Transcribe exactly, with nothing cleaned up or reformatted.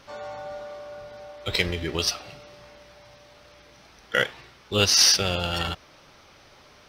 Okay, maybe it was that one. Alright, let's uh,